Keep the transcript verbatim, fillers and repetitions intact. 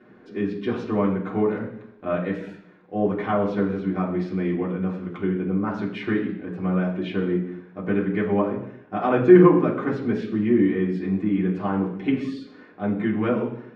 is just around the corner. Uh, if all the carol services we've had recently weren't enough of a clue, then the massive tree to my left is surely a bit of a giveaway. Uh, and I do hope that Christmas for you is indeed a time of peace and goodwill.